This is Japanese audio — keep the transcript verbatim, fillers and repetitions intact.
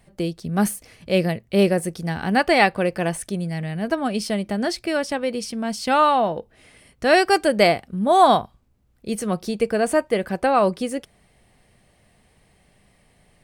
っていきます。映画、映画好きなあなたやこれから好きになるあなたも一緒に楽しくおしゃべりしましょう。ということで、もういつも聞いてくださってる方はお気づき